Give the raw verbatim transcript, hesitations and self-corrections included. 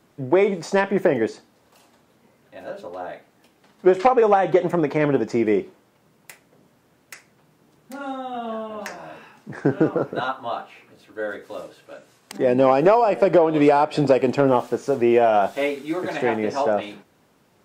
Wait, snap your fingers. Yeah, there's a lag. There's probably a lag getting from the camera to the T V. No, no, not much. It's very close, but. Yeah, no, I know if I go into the options, I can turn off the the. Uh, hey, you were going to have to help stuff. me.